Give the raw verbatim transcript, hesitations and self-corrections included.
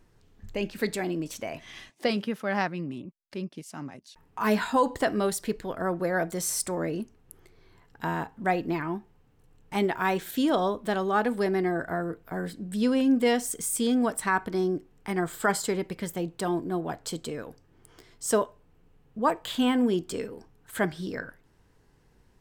Thank you for joining me today. Thank you for having me. Thank you so much. I hope that most people are aware of this story uh, right now. And I feel that a lot of women are, are, are viewing this, seeing what's happening, and are frustrated because they don't know what to do. So what can we do from here?